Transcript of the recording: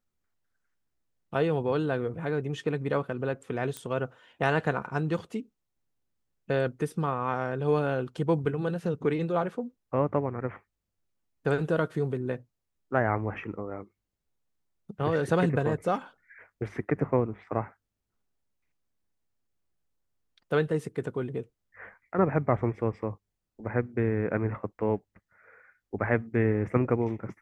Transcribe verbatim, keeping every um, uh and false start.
ايوه، ما بقول لك حاجه، دي مشكله كبيره قوي، خلي بالك في العيال الصغيره. يعني انا كان عندي اختي آه، بتسمع آه، اللي هو الكيبوب، اللي هم الناس الكوريين دول، عارفهم؟ اه طبعا عارفها. طب انت إيه رايك فيهم بالله؟ لا يا عم وحشين قوي يا عم. مش اه، شبه سكتي البنات خالص. صح؟ مش سكتي خالص صراحة. طب انت ايه سكتك؟ كل كده. انا بحب عصام صاصة، وبحب امين خطاب، وبحب اسلام كابونجا.